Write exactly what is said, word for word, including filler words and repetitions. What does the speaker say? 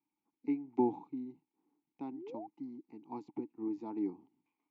Eng Boh Kee Tan Chong Tee and Osbert Rozario